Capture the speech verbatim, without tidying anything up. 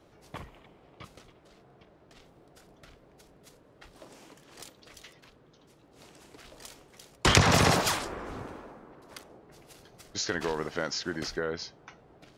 Just gonna go over the fence. Screw these guys.